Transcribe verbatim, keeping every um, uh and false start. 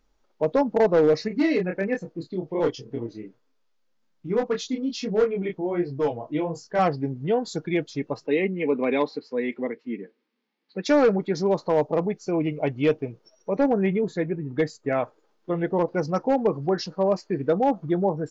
Потом продал лошадей и, наконец, отпустил прочих друзей. Его почти ничего не влекло из дома, и он с каждым днем все крепче и постояннее водворялся в своей квартире. Сначала ему тяжело стало пробыть целый день одетым, потом он ленился обедать в гостях, кроме коротко знакомых, больше холостых домов, где можно